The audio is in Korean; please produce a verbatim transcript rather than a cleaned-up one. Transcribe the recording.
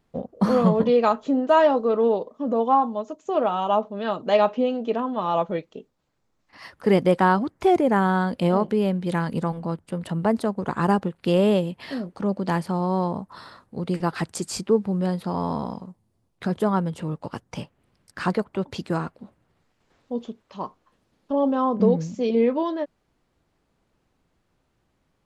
어, 그럼 우리가 김자역으로 그럼 너가 한번 숙소를 알아보면 내가 비행기를 한번 알아볼게. 그래, 내가 호텔이랑 응, 에어비앤비랑 이런 거 좀 전반적으로 알아볼게. 응. 그러고 나서 우리가 같이 지도 보면서 결정하면 좋을 것 같아. 가격도 비교하고. 어, 좋다. 그러면 너 음. 혹시 일본에